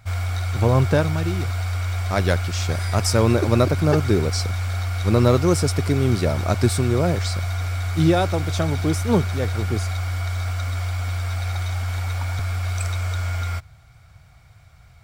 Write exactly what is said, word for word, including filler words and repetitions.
Волонтер Марія. А як іще? А це вона, вона так народилася. Вона народилася з таким ім'ям. А ти сумніваєшся? І я там почав виписувати. Ну, як виписувати?